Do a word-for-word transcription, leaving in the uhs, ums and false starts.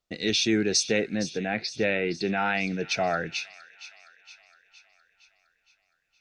issued a statement the next day denying the charge.